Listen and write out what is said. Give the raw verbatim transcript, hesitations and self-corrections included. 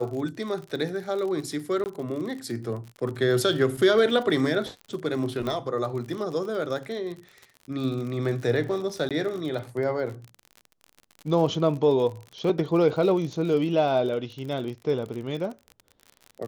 últimas tres de Halloween sí fueron como un éxito. Porque, o sea, yo fui a ver la primera súper emocionado, pero las últimas dos de verdad que ni, ni me enteré cuando salieron ni las fui a ver. No, yo tampoco. Yo te juro que Halloween solo vi la, la original, ¿viste? La primera.